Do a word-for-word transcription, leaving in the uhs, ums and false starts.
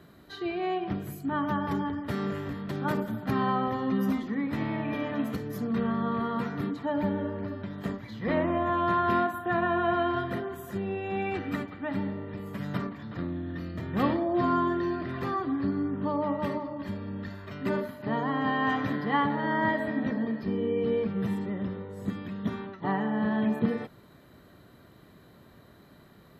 She smiled, a thousand dreams surround her, just as secrets no one can hold. The fire dies in the distance as if